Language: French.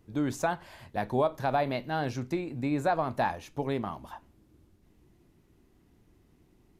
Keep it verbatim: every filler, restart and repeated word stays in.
deux cents. La coop travaille maintenant à ajouter des avantages pour les membres.